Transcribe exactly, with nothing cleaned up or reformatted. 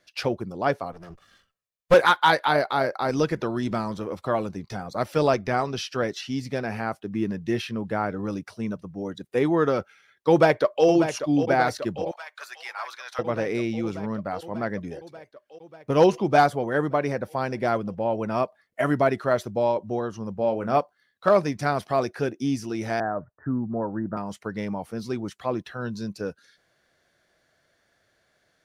choking the life out of them. But I I I, I look at the rebounds of, of Karl-Anthony Towns. I feel like down the stretch, he's going to have to be an additional guy to really clean up the boards. If they were to go back to old back school to, basketball, because again, I was going to talk about how A A U has ruined basketball. I'm not going to do that. But old school basketball, where everybody had to find a guy when the ball went up, everybody crashed the ball boards when the ball went up. Karl-Anthony Towns probably could easily have two more rebounds per game offensively, which probably turns into